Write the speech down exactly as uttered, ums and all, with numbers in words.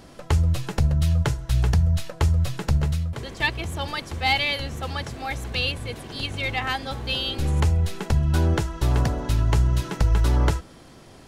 The truck is so much better, there's so much more space, it's easier to handle things.